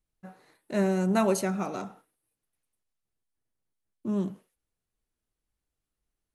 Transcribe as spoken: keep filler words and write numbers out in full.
嗯，那我想好了。嗯，